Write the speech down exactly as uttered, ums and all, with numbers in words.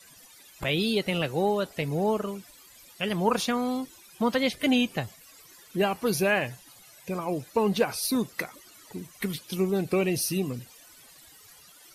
Bahia tem lagoa, tem morro. Olha, morros são montanhas pequenitas. Já, pois é. Tem lá o Pão de Açúcar, com aquele instrumentor em cima.